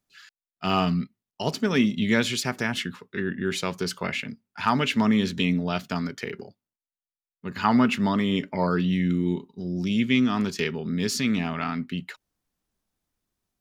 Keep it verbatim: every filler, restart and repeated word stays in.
Um, ultimately, you guys just have to ask your, yourself this question. How much money is being left on the table? Like, how much money are you leaving on the table, missing out on because